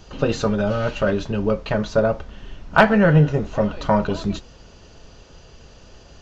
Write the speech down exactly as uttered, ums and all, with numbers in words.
play some of that. I'm gonna try this new webcam setup. I haven't heard anything from Tonka since